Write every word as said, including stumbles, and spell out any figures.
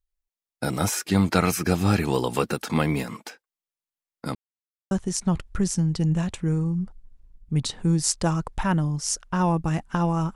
Она с кем-то разговаривала в этот момент. Earth is not prisoned in that room, 'mid whose dark panels, hour by hour,